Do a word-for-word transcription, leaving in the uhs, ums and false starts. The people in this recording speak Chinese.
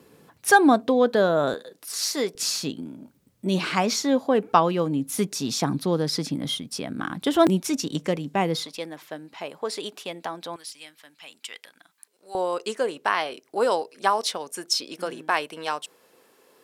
这么多的事情，你还是会保有你自己想做的事情的时间吗？就说你自己一个礼拜的时间的分配，或是一天当中的时间分配，你觉得呢？我一个礼拜，我有要求自己一个礼拜一定要